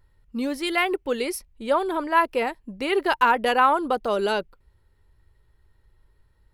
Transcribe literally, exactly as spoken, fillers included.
New Zealand police यौन हमलाकेँ 'दीर्घ आ डराओन' बतौलक।